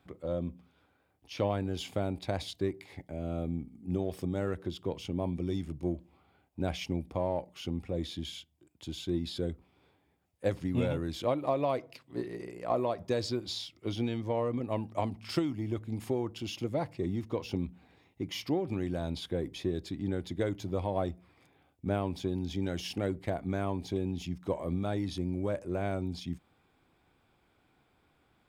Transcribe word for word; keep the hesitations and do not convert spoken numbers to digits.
Um, China's fantastic. Um, North America's got some unbelievable national parks and places to see. So everywhere yeah. is. I, I like I like deserts as an environment. I'm I'm truly looking forward to Slovakia. You've got some extraordinary landscapes here. To you know to go to the high mountains, you know, snow-capped mountains. You've got amazing wetlands. You've